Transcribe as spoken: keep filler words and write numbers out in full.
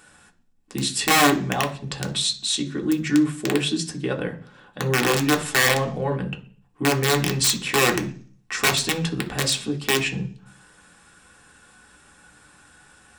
These two malcontents secretly drew forces together and were ready to fall on Ormond, who remained in security, trusting to the pacification